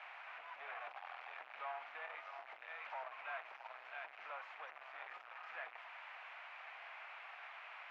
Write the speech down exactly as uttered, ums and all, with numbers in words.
Long days, hard nights, blood, sweat, tears, sex.